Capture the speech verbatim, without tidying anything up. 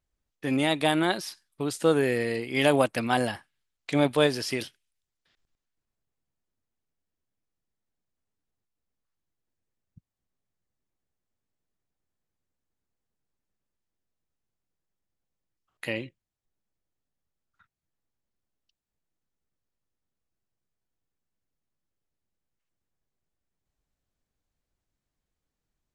Tenía ganas justo de ir a Guatemala. ¿Qué me puedes decir? Ok.